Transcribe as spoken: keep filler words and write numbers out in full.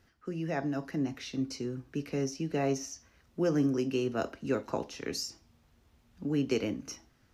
who you have no connection to because you guys willingly gave up your cultures. We didn't.